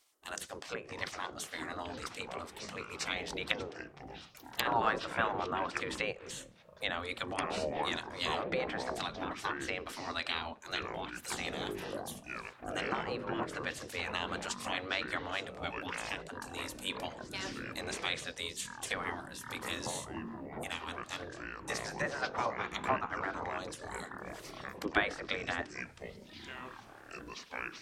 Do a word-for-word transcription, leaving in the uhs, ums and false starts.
and it's a completely different atmosphere, and all these people have completely changed, and you can analyse the film on those two scenes. You know, you can watch, you know, you know, it'd be interesting to like watch that scene before they go, and then watch the scene afterwards, and then not even watch the bits of Vietnam, and just try and make your mind up about what happened to these people yeah. in the space of these two hours, because, you know, and, and this is this is a quote, a quote that I read online somewhere, but basically that